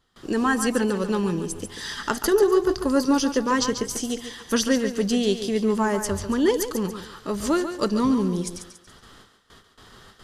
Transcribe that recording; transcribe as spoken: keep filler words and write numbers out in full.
Нема зібрано в одному місці. А в цьому випадку ви зможете бачити всі важливі події, які відбуваються в Хмельницькому, в одному місці.